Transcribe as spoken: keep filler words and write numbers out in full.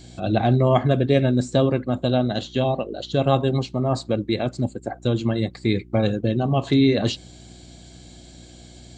لأنه إحنا بدينا نستورد مثلا أشجار، الأشجار هذه مش مناسبة لبيئتنا فتحتاج مياه كثير، ب- بينما في أشجار